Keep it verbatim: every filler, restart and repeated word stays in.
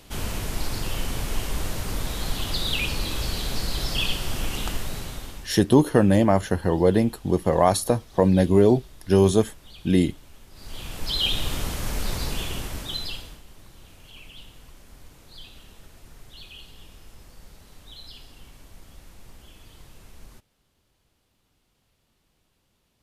She took her name after her wedding with a Rasta from Negril, Joseph Lee.